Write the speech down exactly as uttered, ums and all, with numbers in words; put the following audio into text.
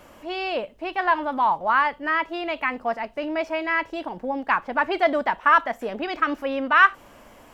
พี่พี่กำลังจะบอกว่าหน้าที่ในการโค้ช acting ไม่ใช่หน้าที่ของผู้กำกับใช่ปะพี่จะดูแต่ภาพแต่เสียงพี่ไปทำฟิล์มปะ